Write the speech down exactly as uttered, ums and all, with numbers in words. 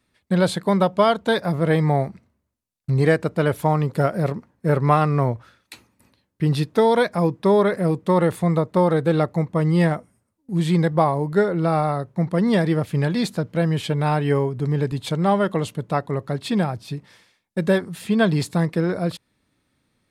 Nella seconda parte avremo in diretta telefonica er- Ermanno Pingitore, autore e autore fondatore della compagnia Usine Baug. La compagnia arriva finalista al premio scenario duemiladiciannove con lo spettacolo Calcinacci ed è finalista anche al